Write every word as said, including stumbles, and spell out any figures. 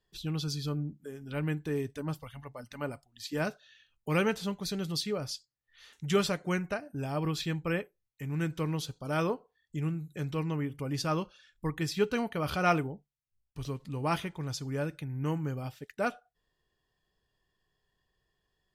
Yo no sé si son eh, realmente temas, por ejemplo, para el tema de la publicidad, o realmente son cuestiones nocivas. Yo esa cuenta la abro siempre en un entorno separado y en un entorno virtualizado, porque si yo tengo que bajar algo, pues lo, lo baje con la seguridad de que no me va a afectar.